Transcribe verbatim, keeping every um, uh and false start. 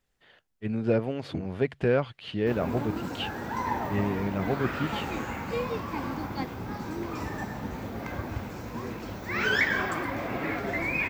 Et nous avons son vecteur qui est la robotique. Et la robotique,